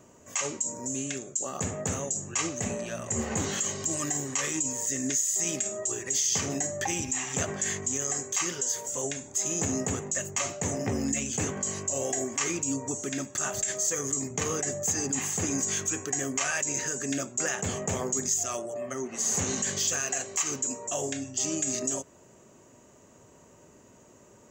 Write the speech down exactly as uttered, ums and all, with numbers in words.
Oatmeal, wild Olivia. Born and raised in the city where they shooting pity up. Young killers, fourteen, with that fuck on they hip. Already whipping them pops, serving butter to them fiends. Flipping and riding, hugging the block. Already saw a murder scene. Shout out to them O Gs, no.